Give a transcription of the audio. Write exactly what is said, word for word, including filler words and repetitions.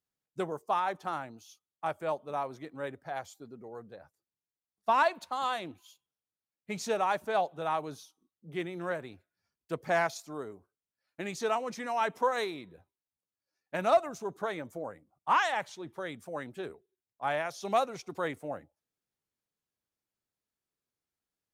There were five times I felt that I was getting ready to pass through the door of death. Five times. He said, I felt that I was getting ready to pass through. And he said, I want you to know I prayed. And others were praying for him. I actually prayed for him too. I asked some others to pray for him.